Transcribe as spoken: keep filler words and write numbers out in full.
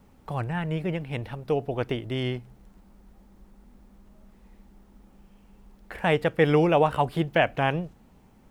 ก่อนหน้านี้ก็ยังเห็นทำตัวปกติดีใครจะเป็นรู้ล่ะว่าเขาคิดแบบนั้น